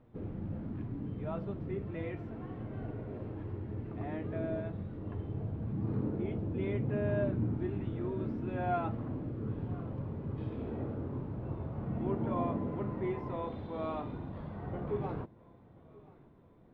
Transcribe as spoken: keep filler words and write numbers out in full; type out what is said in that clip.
You also three plates, and uh, each plate uh, will use uh, wood, uh, wood piece of uh, twenty-one.